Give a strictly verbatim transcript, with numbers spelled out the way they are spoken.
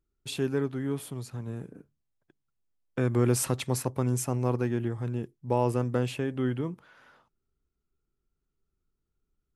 şeyleri duyuyorsunuz hani e, böyle saçma sapan insanlar da geliyor. Hani bazen ben şey duydum.